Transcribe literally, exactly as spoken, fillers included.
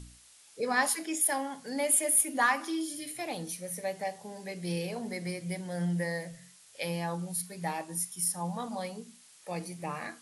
Eu acho que são necessidades diferentes. Você vai estar com um bebê, um bebê demanda é, alguns cuidados que só uma mãe pode dar.